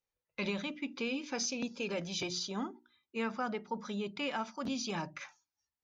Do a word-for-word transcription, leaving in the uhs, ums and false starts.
Elle est réputée faciliter la digestion et avoir des propriétés aphrodisiaques.